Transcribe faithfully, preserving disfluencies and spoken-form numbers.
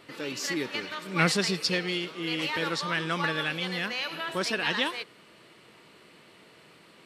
treinta y siete. No sé si Chevy y Pedro saben el nombre de la niña. ¿Puede ser Aya?